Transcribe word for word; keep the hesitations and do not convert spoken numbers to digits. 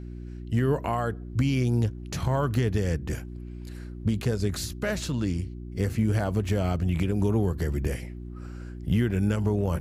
You are being targeted, because especially if you have a job and you get them to go to work every day, you're the number one.